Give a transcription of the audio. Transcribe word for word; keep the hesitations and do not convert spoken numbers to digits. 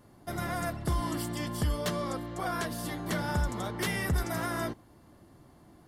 Тушь течет по щекам, обидно.